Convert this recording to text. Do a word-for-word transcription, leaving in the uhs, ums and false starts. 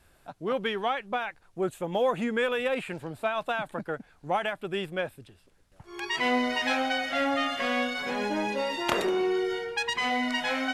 We'll be right back with some more humiliation from South Africa right after these messages.